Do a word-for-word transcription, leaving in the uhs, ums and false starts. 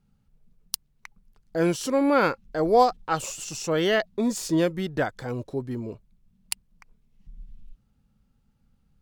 Ensoroma ewo asosoye nsia bi da kanko bi mu.